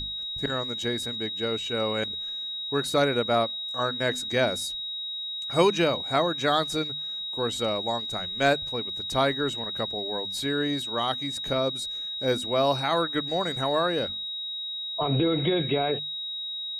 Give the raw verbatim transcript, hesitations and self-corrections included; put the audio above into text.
here on the Jason Big Joe Show, and we're excited about our next guest. Hojo, Howard Johnson, of course, a longtime Met, played with the Tigers, won a couple of World Series, Rockies, Cubs as well. Howard, good morning. How are you? I'm doing good, guys.